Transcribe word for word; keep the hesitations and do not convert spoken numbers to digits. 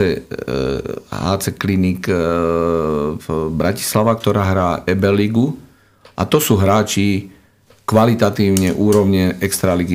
há cé Klinik v Bratislava, ktorá hrá é bé ligu a to sú hráči kvalitatívne úrovne extraligy.